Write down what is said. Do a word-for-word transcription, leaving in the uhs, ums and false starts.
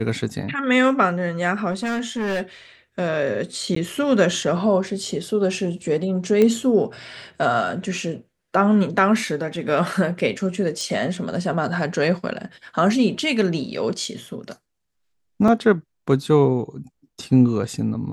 这个事情？他没有绑着人家，好像是，呃，起诉的时候是起诉的是决定追诉，呃，就是当你当时的这个给出去的钱什么的，想把它追回来，好像是以这个理由起诉的。那这不就挺恶心的吗？